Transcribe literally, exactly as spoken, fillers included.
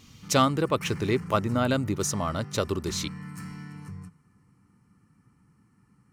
ചാന്ദ്രപക്ഷത്തിലെ പതിനാലാം ദിവസമാണ് ചതുർദശി.